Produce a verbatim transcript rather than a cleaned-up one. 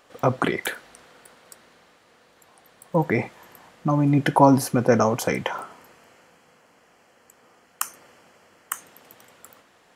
upgrade. Okay, now we need to call this method outside.